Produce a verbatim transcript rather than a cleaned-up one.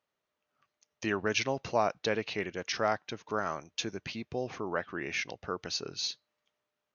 The original plot dedicated a tract of ground to the people for recreational purposes.